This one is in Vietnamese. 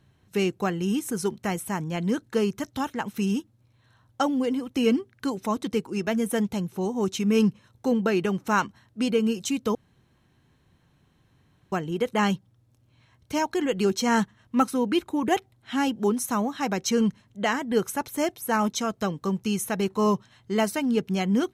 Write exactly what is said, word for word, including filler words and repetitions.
về quản lý sử dụng tài sản nhà nước gây thất thoát lãng phí. Ông Nguyễn Hữu Tiến, cựu Phó Chủ tịch Ủy ban nhân dân thành phố Hồ Chí Minh cùng bảy đồng phạm bị đề nghị truy tố quản lý đất đai. Theo kết luận điều tra, mặc dù biết khu đất hai bốn sáu Hai Bà Trưng đã được sắp xếp giao cho Tổng công ty Sabeco là doanh nghiệp nhà nước